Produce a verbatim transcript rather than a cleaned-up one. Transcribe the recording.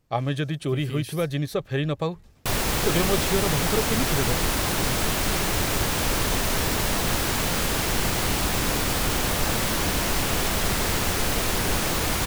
ଆମେ ଯଦି ଚୋରି ହୋଇଥିବା ଜିନିଷ ଫେରି ନ ପାଉ, ତେବେ ମୋ ଝିଅର ବାହାଘର କେମିତି ହେବ?